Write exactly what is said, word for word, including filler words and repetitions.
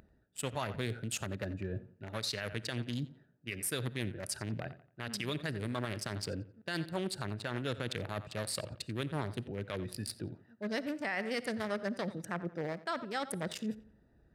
说话也会很喘的感觉，然后血压会降低，脸色会变得比较苍白，那体温开始会慢慢的上升，但通常像热衰竭它比较少，体温通常是不会高于四十度。我觉得听起来这些症状都跟中暑差不多，到底要怎么区